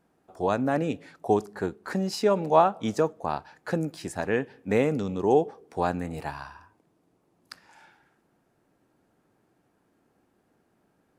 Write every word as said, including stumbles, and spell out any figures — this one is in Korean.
보았나니 곧 그 큰 시험과 이적과 큰 기사를 내 눈으로 보았느니라.